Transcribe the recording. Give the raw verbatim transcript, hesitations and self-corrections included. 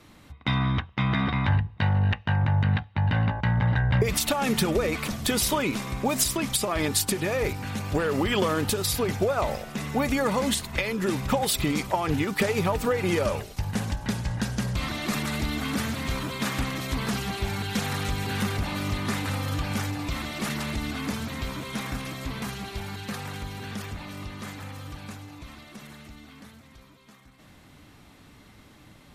It's time to wake to sleep with Sleep Science Today, where we learn to sleep well with your host, Andrew Kolsky on U K Health Radio.